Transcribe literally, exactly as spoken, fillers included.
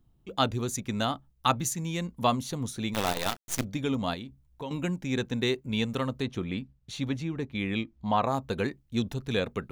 അധിവസിക്കുന്ന അബിസിനിയൻ വംശ മുസ്ലീങ്ങളായ സിദ്ദികളുമായി കൊങ്കൺ തീരത്തിന്റെ നിയന്ത്രണത്തെച്ചൊല്ലി ശിവജിയുടെ കീഴിൽ മറാത്തകൾ യുദ്ധത്തിലേർപ്പെട്ടു.